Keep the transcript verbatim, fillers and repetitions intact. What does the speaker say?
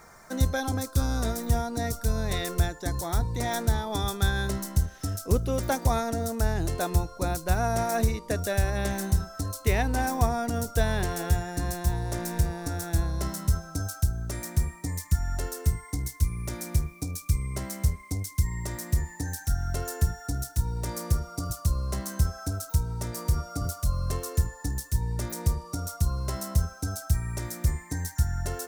นี่เป็นไม่เกินย้อนในเกินมาจากกว่าเตียนาวมาอุตุตะกวานุมาตะมกวาดาฮิตะตะเตียนาวานุตา